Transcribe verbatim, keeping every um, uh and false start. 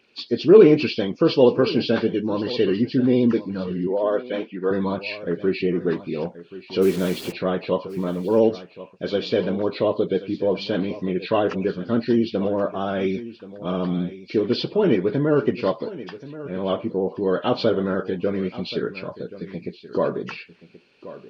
It's really interesting. First of all, the person who sent it didn't want me to say their YouTube name, but you know who you are. Thank you very much. I appreciate it a great deal. It's always nice to try chocolate from around the world. As I've said, the more chocolate that people have sent me for me to try from different countries, the more I um, feel disappointed with American chocolate. And a lot of people who are outside of America don't even consider it chocolate. They think it's garbage.